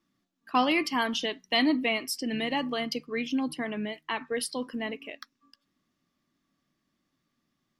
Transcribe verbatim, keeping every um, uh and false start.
Collier Township then advanced to the Mid-Atlantic Regional Tournament at Bristol, Connecticut.